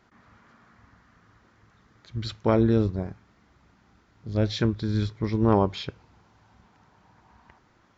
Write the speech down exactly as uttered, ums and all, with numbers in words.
Ты бесполезная. Зачем ты здесь нужна вообще?